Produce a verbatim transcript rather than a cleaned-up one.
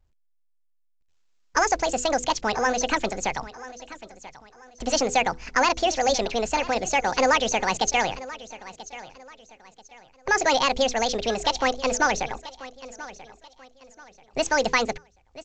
I'll also place a single sketch point along the circumference of the circle. To position the circle, I'll add a Pierce relation between the center point of the circle and the larger circle I sketched earlier. I'm also going to add a Pierce relation between the sketch point and the smaller circle. This fully defines the